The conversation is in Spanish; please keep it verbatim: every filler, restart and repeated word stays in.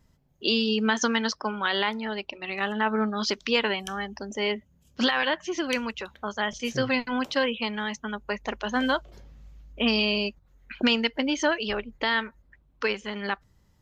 y más o menos como al año de que me regalan a Bruno se pierde, ¿no? Entonces, pues la verdad sí sufrí mucho, o sea, sí, sí. sufrí mucho, dije, no, esto no puede estar pasando. Eh, me independizo y ahorita, pues en la